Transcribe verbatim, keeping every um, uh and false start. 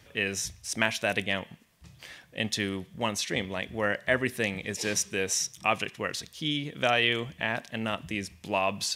is smash that again into one stream, like where everything is just this object where it's a key value at and not these blobs